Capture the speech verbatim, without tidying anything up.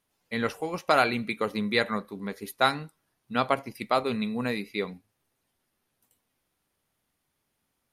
En los Juegos Paralímpicos de Invierno Turkmenistán no ha participado en ninguna edición.